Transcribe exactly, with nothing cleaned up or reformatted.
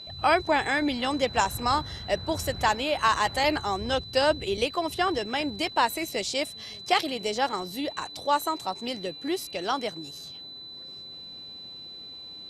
un virgule un million de déplacements pour cette année à Athènes en octobre et il est confiant de même dépasser ce chiffre car il est déjà rendu à trois cent trente mille de plus que l'an dernier.